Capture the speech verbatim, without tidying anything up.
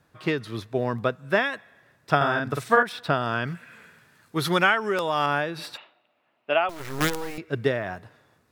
kids was born. But that time, the first time, was when I realized that I was really a dad.